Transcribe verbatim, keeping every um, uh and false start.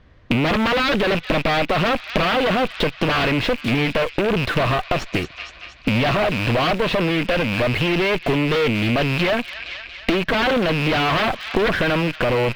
मर्मला जलप्रपातः प्रायः चत्वारिंशत् मीटर् ऊर्ध्वः अस्ति, यः द्वादश मीटर् गभीरे कुण्डे निमज्य टीकाई नद्याः पोषणं करोति।